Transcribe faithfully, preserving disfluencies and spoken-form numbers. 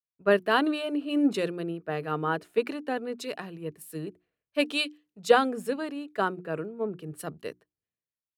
برطانویَن ہٕنٛدۍ جرمٔنی پیغامات فکرِ ترنٕچہِ اہلیتہٕ سۭتۍ ہیٚکہِ جنگ زٕ ؤری کم کرُن مُمکن سپدِتھ۔